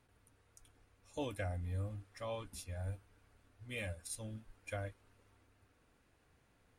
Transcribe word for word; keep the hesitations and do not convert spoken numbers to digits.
后改名沼田面松斋。